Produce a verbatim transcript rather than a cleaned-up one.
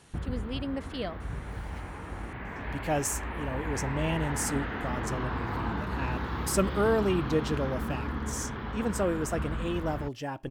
She was leading the field. Because, you know, it was a man-in-suit Godzilla movie that had some early digital effects. Even so, it was like an A-level Japanese